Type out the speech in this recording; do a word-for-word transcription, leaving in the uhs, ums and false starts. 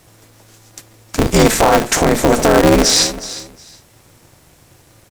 E five twenty-four thirties.